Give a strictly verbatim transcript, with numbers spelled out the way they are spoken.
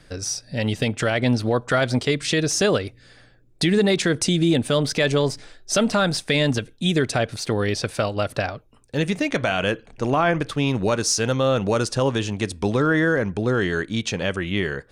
and you think dragons, warp drives, and cape shit is silly. Due to the nature of T V and film schedules, sometimes fans of either type of stories have felt left out. And if you think about it, the line between what is cinema and what is television gets blurrier and blurrier each and every year.